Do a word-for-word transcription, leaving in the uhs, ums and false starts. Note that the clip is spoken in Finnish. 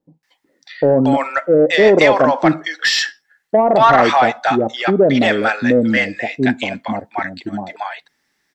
on, on Euroopan, Euroopan yksi parhaita ja, ja pidemmälle menneitä impact-markkinointimaita.